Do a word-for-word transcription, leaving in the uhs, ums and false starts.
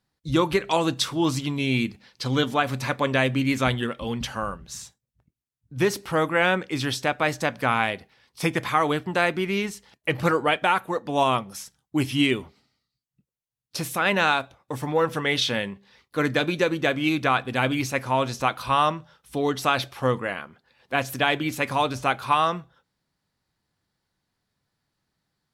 you'll get all the tools you need to live life with type one diabetes on your own terms. This program is your step-by-step guide to take the power away from diabetes and put it right back where it belongs, with you. To sign up or for more information, go to www.thediabetespsychologist.com forward slash program. That's thediabetespsychologist.com